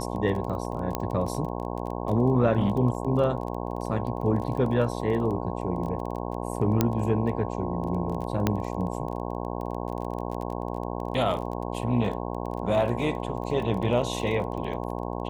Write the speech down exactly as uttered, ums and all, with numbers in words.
eski devlet aslında ayakta kalsın. Ama bu vergi konusunda sanki politika biraz şeye doğru kaçıyor gibi. Sömürü düzenine kaçıyor gibi görüyorum. Sen ne düşünüyorsun? Ya şimdi vergi Türkiye'de biraz şey yapılıyor.